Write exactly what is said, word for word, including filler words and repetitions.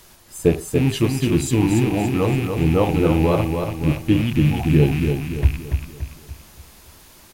Cette semi-chaussée de Soho flanque, au nord de la Loire, le pays des Bourgueils.